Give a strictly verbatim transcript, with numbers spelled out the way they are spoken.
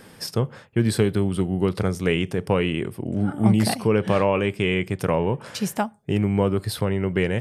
Io di solito uso Google Translate e poi u- unisco okay. le parole che, che trovo. Ci sta. In un modo che suonino bene.